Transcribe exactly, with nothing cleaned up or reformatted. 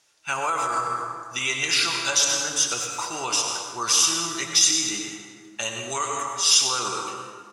However, the initial estimates of cost were soon exceeded and work slowed.